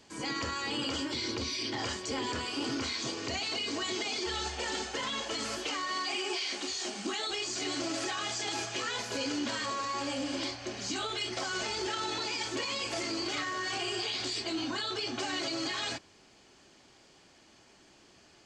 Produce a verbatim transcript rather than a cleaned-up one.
Time of time, baby, when they look up at the sky, we'll be shooting stars just passing by. You'll be coming home with me tonight, and we'll be burning up.